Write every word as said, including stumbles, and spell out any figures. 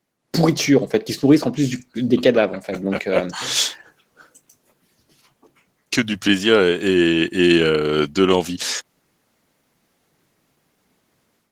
pourriture, en fait, qui se nourrissent en plus du, des cadavres, en fait. Donc, euh... que du plaisir et, et, et euh, de l'envie.